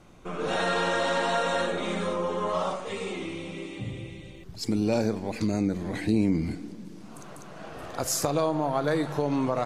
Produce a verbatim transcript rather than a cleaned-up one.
بسم الله الرحمن الرحیم. السلام علیکم و